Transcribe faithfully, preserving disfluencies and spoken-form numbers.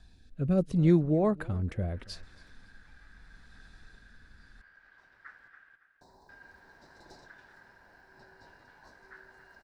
about the new war contracts.